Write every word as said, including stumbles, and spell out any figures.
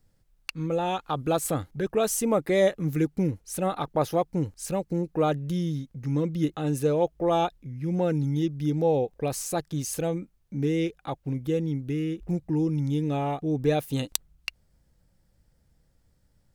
Mla ablasan bekura simakɛ nvlekun sran akpasua-kun sran kun kura di juman bie anzɛɔ kura yuma niye bie mɔ kura saki sran me akunugɛni be kunklo niye ŋa wo be afiɛn.